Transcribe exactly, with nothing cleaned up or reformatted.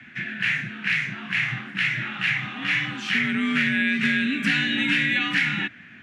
شروع دل تنگی